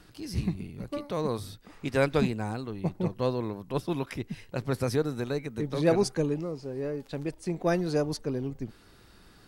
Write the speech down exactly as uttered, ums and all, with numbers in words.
Aquí sí, aquí todos, y te dan tu aguinaldo y to, todo, lo, todo lo que, las prestaciones de ley que te pues tocan. Ya búscale, ¿no? O sea, ya chambeaste cinco años, ya búscale el último.